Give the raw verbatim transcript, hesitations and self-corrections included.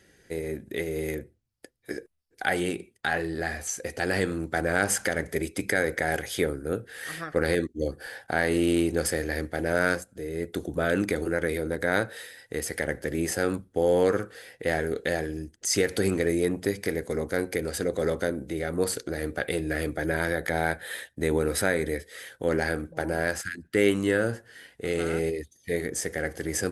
Eh, eh, eh, hay a las, están las empanadas características de cada región, ¿no? Ajá. Por ejemplo, hay, no sé, las empanadas de Tucumán, que es una región de acá, eh, se caracterizan por eh, al- al- ciertos ingredientes que le colocan, que no se lo colocan, digamos, las empa- en las empanadas de acá de Buenos Aires, o las Oh, empanadas salteñas ajá. eh, se se caracterizan